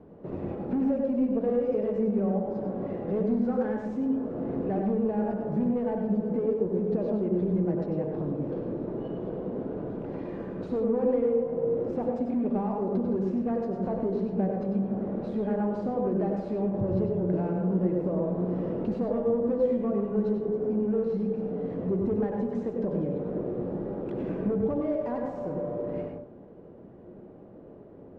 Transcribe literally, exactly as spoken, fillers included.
plus équilibrée et résiliente, réduisant ainsi la vulnérabilité aux fluctuations des prix des matières premières. Ce volet s'articulera autour de six axes stratégiques bâtis sur un ensemble d'actions, projets, programmes ou réformes qui sont regroupés suivant une logique, une logique des thématiques sectorielles. Le premier axe